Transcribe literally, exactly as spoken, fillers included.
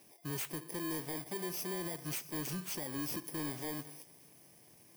este când ne vom pune și noi la dispoziția Lui și când vom